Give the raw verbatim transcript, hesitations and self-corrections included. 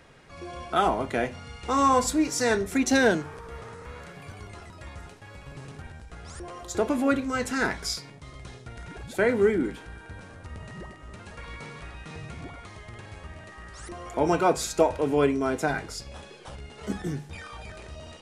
Oh, okay. Oh, sweet Sen, free turn. Stop avoiding my attacks. It's very rude. Oh my god, stop avoiding my attacks.